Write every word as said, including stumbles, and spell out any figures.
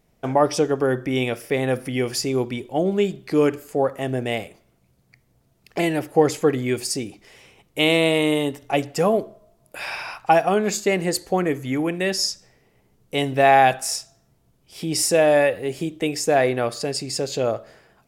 And Mark Zuckerberg being a fan of U F C will be only good for M M A. And of course for the U F C. And I don't... I understand his point of view in this, in that he said he thinks that, you know, since he's such a,